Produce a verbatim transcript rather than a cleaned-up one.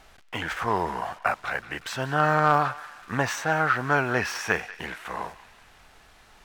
Il faut, après le bip sonore, message me laisser, il faut.